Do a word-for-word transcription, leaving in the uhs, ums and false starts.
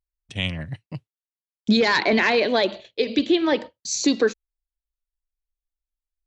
container. Yeah, and I like it became like super